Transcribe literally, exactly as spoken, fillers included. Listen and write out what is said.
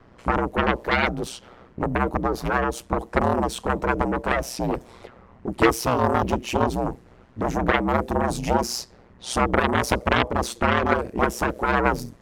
foram colocados no banco dos réus por crimes contra a democracia. O que esse ineditismo do julgamento nos diz sobre a nossa própria história e as sequelas